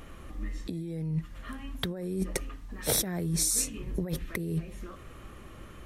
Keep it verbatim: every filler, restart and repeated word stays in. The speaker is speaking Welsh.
un. Dweud llais wedi.